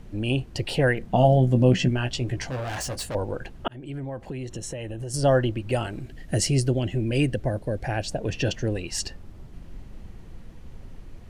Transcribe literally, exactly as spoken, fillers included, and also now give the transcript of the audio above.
me to carry all the motion matching controller assets forward. I'm even more pleased to say that this has already begun, as he's the one who made the parkour patch that was just released.